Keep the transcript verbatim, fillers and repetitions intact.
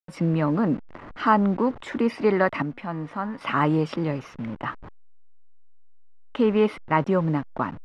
증명은 한국 추리 스릴러 단편선 사에 실려 있습니다. 케이비에스 라디오 문학관